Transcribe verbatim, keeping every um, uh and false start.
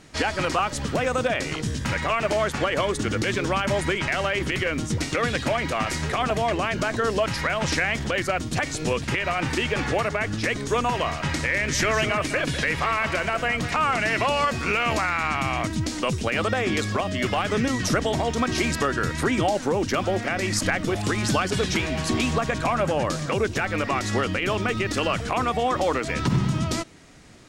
Jack in the Box Play of the Day. The Carnivores play host to division rivals, the L A Vegans. During the coin toss, Carnivore linebacker Latrell Shank lays a textbook hit on vegan quarterback Jake Granola, ensuring a fifty-five to nothing Carnivore blowout. The Play of the Day is brought to you by the new Triple Ultimate Cheeseburger. Three all-pro jumbo patties stacked with three slices of cheese. Eat like a carnivore. Go to Jack in the Box, where they don't make it till a carnivore orders it.